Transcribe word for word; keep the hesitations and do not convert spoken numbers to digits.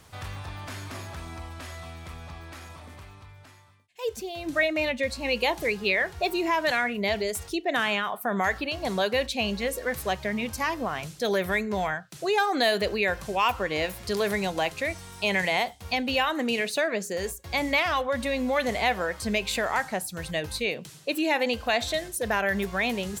Hey team, Brand Manager Tammy Guthrie here. If you haven't already noticed, keep an eye out for marketing and logo changes that reflect our new tagline, Delivering More. We all know that we are cooperative, delivering electric, internet, and beyond the meter services, and now we're doing more than ever to make sure our customers know too. If you have any questions about our new brandings,